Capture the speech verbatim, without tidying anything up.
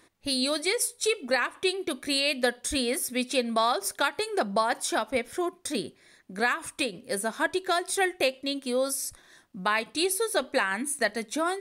He uses chip grafting to create the trees, which involves cutting the buds of a fruit tree. Grafting is a horticultural technique used by tissues of plants that are joined